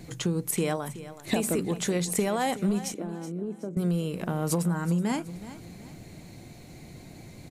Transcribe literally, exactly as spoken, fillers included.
určujú ciele. Ty si určuješ ciele, my, my sa s nimi zoznámime